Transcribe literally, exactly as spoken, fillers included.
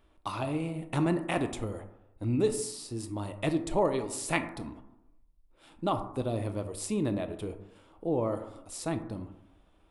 I am an editor, and this is my editorial sanctum. Not that I have ever seen an editor, or a sanctum.